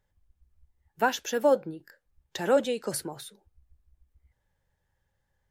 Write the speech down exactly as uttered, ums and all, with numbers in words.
Wasz przewodnik, czarodziej kosmosu.